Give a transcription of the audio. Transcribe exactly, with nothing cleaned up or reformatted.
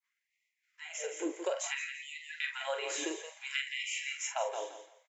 There is a food court selling Llao Llao Body Soup behind Ashley's house.